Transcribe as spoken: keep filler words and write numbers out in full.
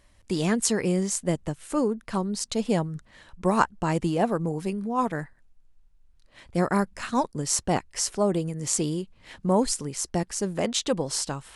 The answer is that the food comes to him, brought by the ever-moving water. There are countless specks floating in the sea, mostly specks of vegetable stuff.